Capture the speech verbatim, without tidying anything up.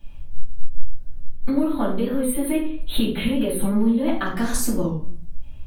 মোৰ সন্দেহ হৈছে যে শীঘ্ৰেই গেছৰ মূল্যই আকাশ চুব।